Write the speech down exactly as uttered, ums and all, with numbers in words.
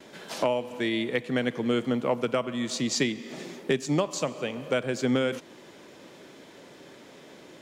of the ecumenical movement of the W C C. It's not something that has emerged